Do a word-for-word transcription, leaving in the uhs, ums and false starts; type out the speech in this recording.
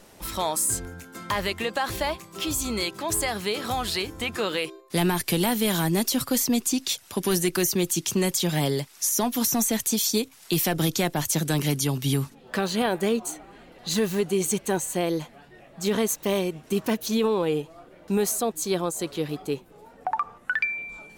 France. Avec le parfait, cuisiner, conserver, ranger, décorer. La marque Lavera Nature Cosmétique propose des cosmétiques naturels, cent pour cent certifiés et fabriqués à partir d'ingrédients bio. Quand j'ai un date, je veux des étincelles, du respect, des papillons et me sentir en sécurité.